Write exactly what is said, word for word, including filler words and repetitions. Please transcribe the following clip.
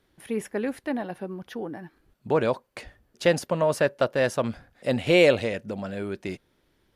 friska luften eller för motionen? Både och. Känns på något sätt att det är som en helhet då man är ute i